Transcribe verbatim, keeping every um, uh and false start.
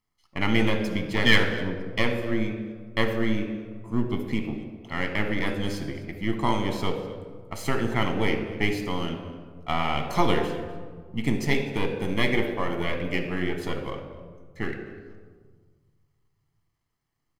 And I mean that to be gentle yeah. with every every group of people, all right, every ethnicity. If you're calling yourself a certain kind of way based on uh, colors, you can take the, the negative part of that and get very upset about it, period.